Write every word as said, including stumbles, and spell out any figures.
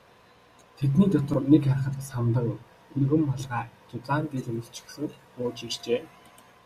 Тэдний дотор нэг харахад Самдан, өргөн малгай, Зузаан гэр бүл ч гэсэн бууж иржээ.